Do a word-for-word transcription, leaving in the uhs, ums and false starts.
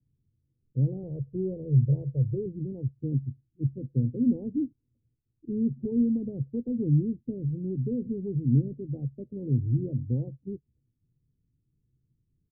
Ela atua na Embrapa desde mil novecentos e setenta e nove e foi uma das protagonistas no desenvolvimento da tecnologia D O S